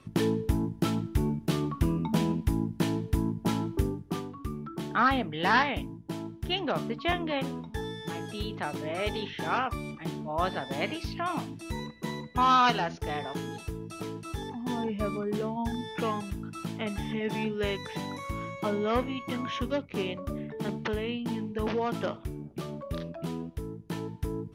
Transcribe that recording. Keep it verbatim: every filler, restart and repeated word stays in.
I am lion, king of the jungle. My teeth are very sharp and paws are very strong. All are scared of me. I have a long trunk and heavy legs. I love eating sugarcane and playing in the water.